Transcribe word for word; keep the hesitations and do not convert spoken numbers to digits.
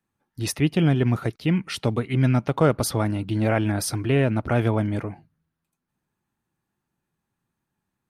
Действительно ли мы хотим, чтобы именно такое послание Генеральная Ассамблея направила миру?